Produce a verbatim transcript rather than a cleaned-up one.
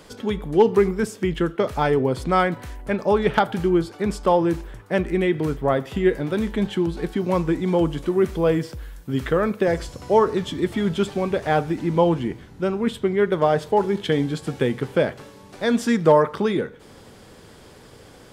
Next week we'll bring this feature to i O S nine, and all you have to do is install it and enable it right here, and then you can choose if you want the emoji to replace the current text or if you just want to add the emoji. Then respring your device for the changes to take effect. N C Dark Clear.